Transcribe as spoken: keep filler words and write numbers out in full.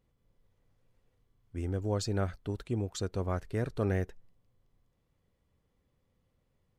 Viime vuosina tutkimukset ovat kertoneet,